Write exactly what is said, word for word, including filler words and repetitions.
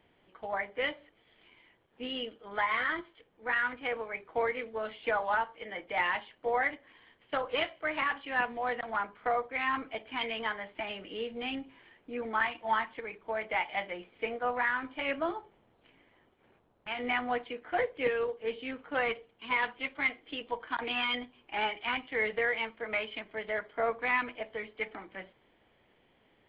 record this. The last roundtable recorded will show up in the dashboard. So if perhaps you have more than one program attending on the same evening, you might want to record that as a single roundtable. And then what you could do is you could have different people come in and enter their information for their program if there's different